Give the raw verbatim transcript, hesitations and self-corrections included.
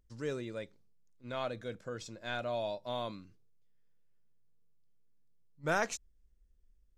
really, like, not a good person at all. Um, Max